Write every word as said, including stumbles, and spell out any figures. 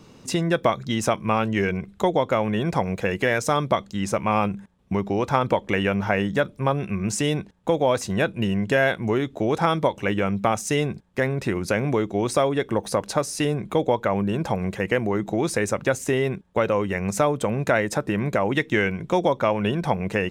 千一百二十萬元，高過舊年同期嘅三百二十萬。每股攤薄利潤係一蚊五仙，高過前一年嘅每股攤薄利潤八仙。經調整每股收益六十七仙，高過舊年同期嘅每股四十一仙。季度營收總計七點九億元，高過舊年同期